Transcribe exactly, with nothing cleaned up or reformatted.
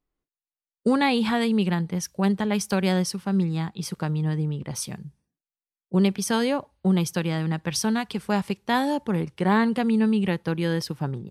Una hija de inmigrantes cuenta la historia de su familia y su camino de inmigración. Un episodio, una historia de una persona que fue afectada por el gran camino migratorio de su familia.